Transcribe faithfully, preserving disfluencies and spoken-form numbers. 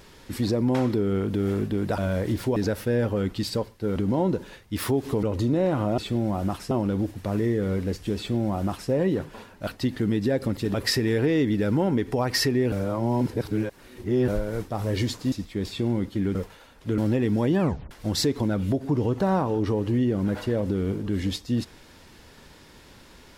suffisamment de, de, de, de euh, il faut des affaires qui sortent de demande. Il faut que l'ordinaire, hein, à Marseille, on a beaucoup parlé euh, de la situation à Marseille. Article média quand il y a accéléré évidemment, mais pour accélérer euh, en et euh, par la justice, situation qui le de l'on est les moyens. On sait qu'on a beaucoup de retard aujourd'hui en matière de, de justice.